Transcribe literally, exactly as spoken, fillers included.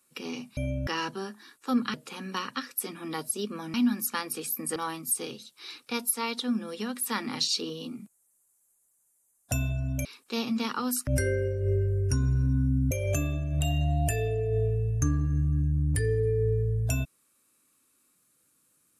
Gabe vom September achtzehnhundertsiebenundneunzig der Zeitung New York Sun erschien, der in der Ausgabe